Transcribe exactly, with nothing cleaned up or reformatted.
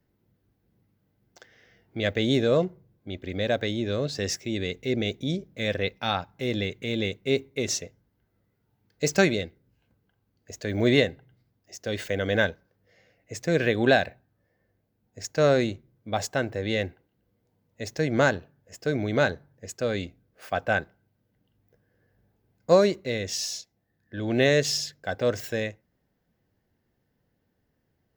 Mi apellido, mi primer apellido, se escribe M I R A L L E S. Estoy bien. Estoy muy bien. Estoy fenomenal. Estoy regular. Estoy bastante bien. Estoy mal. Estoy muy mal. Estoy fatal. Hoy es lunes catorce